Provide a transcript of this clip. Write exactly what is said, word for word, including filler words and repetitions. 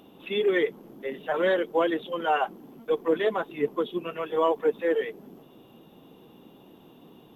sirve el saber cuáles son la, los problemas y después uno no le va a ofrecer